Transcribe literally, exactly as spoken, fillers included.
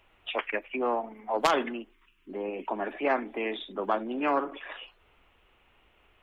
Asociación Ovalmi de comerciantes do Val Miñor,